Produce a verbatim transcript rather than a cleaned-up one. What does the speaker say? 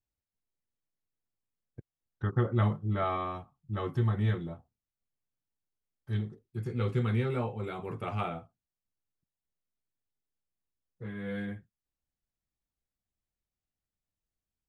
Creo que la, la, la última niebla. El- este, la última niebla o, o la amortajada. Eh,